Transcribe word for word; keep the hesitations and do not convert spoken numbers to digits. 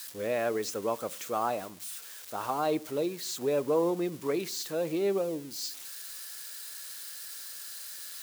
Where is the Rock of Triumph, the high place where Rome embraced her heroes?